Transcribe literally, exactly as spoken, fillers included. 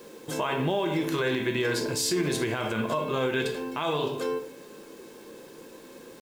Find more ukulele videos as soon as we have them uploaded. I will